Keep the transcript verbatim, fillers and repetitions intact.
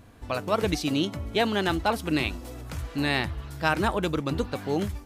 kepala keluarga di sini yang menanam talas beneng. Nah, karena udah berbentuk tepung,